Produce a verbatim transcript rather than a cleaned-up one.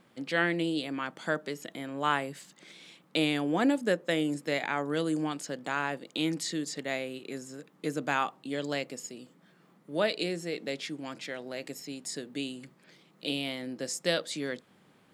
journey and my purpose in life. And one of the things that I really want to dive into today is is about your legacy. What is it that you want your legacy to be, and the steps you're